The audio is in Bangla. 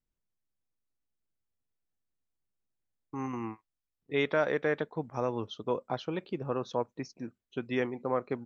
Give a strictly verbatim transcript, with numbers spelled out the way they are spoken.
হুম, এটা এটা এটা খুব ভালো বলছো। তো আসলে কি, ধরো সফট স্কিল যদি আমি তোমাকে